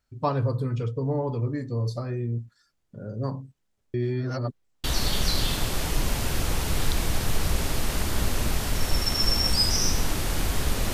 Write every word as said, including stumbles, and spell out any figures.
il pane fatto in un certo modo, capito? Sai, eh, no. E,